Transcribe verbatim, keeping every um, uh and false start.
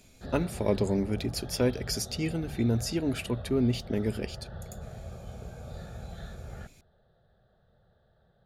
Anforderungen wird die zurzeit existierende Finanzierungsstruktur nicht mehr gerecht.